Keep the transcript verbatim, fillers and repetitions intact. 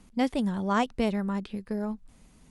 Nothing I like better, my dear girl.